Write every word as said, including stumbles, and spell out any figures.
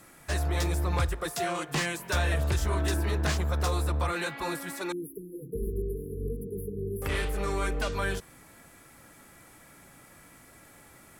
Меня не сломать и по силу идею стали. Что чего в детстве мне так не хватало, за пару лет полностью все на... И это новый этап моей жизни.